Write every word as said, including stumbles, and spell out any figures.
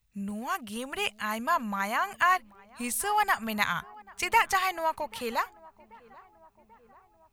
ᱱᱚᱶᱟ ᱜᱮᱢ ᱨᱮ ᱟᱭᱢᱟ ᱢᱟᱭᱟᱝ ᱟᱨ ᱦᱤᱸᱥᱟᱹᱣᱟᱱᱟᱜ ᱢᱮᱱᱟᱜᱼᱟ ᱾ ᱪᱮᱫᱟᱜ ᱡᱟᱦᱟᱸᱭ ᱱᱚᱶᱟ ᱠᱚ ᱠᱷᱮᱞᱟ ?